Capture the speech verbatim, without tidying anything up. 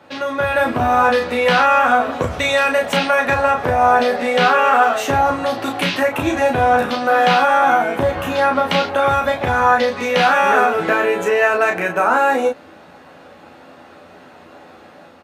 मैंने बार दिया उट्टियां ने चन्ना गल्ला प्यार दिया शाम नू तू किथे किदे नाल हुंदा आ देखिया मैं फोटो बेकार दिया डर जिहा लगदा